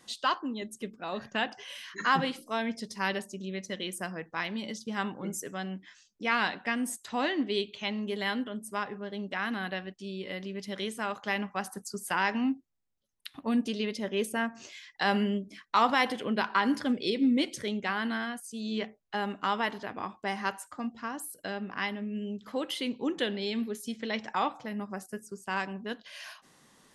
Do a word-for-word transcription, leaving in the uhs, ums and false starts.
Starten jetzt gebraucht hat. Aber ich freue mich total, dass die liebe Theresa heute bei mir ist. Wir haben uns über einen ja, ganz tollen Weg kennengelernt, und zwar über Ringana. Da wird die äh, liebe Theresa auch gleich noch was dazu sagen. Und die liebe Theresa ähm, arbeitet unter anderem eben mit Ringana. Sie ähm, arbeitet aber auch bei Herzkompass, ähm, einem Coaching-Unternehmen, wo sie vielleicht auch gleich noch was dazu sagen wird.